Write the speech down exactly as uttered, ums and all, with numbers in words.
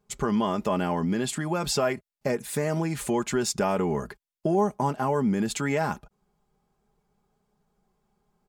per month on our ministry website at family fortress dot org or on our ministry app.